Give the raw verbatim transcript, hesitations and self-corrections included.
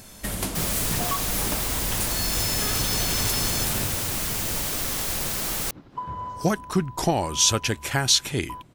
What could cause such a cascade?